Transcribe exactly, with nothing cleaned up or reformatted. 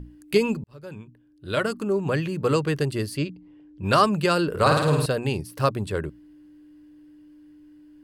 King Bhagan లడఖ్ను మళ్లీ బలోపేతం చేసి, నామ్గ్యాల్ రాజవంశాన్ని స్థాపించాడు.